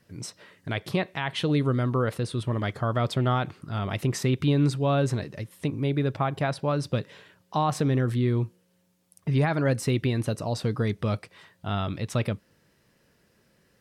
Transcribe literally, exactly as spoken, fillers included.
And I can't actually remember if this was one of my carve-outs or not. Um, I think Sapiens was, and I, I think maybe the podcast was, but awesome interview. If you haven't read Sapiens, that's also a great book. Um, it's like a